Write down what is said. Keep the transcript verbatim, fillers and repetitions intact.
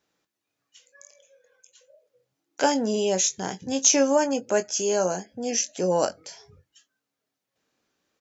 конечно ничего не потела не ждет